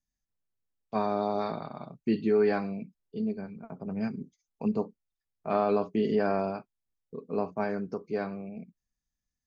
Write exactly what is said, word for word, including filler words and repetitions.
eh, video yang ini kan apa namanya untuk eh, lofi ya lo-fi untuk yang